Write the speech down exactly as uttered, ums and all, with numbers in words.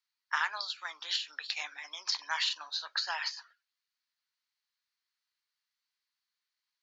Arnold's rendition became an international success.